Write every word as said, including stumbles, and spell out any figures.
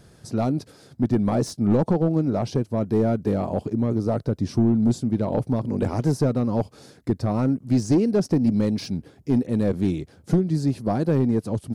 Das Land mit den meisten Lockerungen. Laschet war der, der auch immer gesagt hat, die Schulen müssen wieder aufmachen und er hat es ja dann auch getan. Wie sehen das denn die Menschen in N R W? Fühlen die sich weiterhin jetzt auch zum